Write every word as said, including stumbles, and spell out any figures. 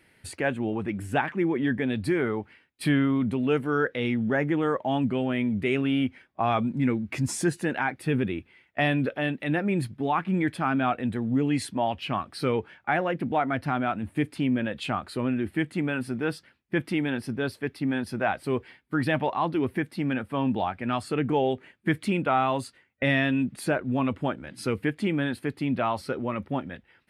schedule with exactly what you're going to do to deliver a regular, ongoing, daily, um, you know, consistent activity. And, and, and that means blocking your time out into really small chunks. So I like to block my time out in fifteen minute chunks. So I'm going to do fifteen minutes of this, fifteen minutes of this, fifteen minutes of that. So for example, I'll do a fifteen minute phone block and I'll set a goal, fifteen dials, and set one appointment. So fifteen minutes, fifteen dials, set one appointment.